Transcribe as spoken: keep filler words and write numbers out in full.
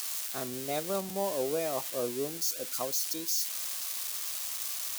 I'm never more aware of a room's acoustics.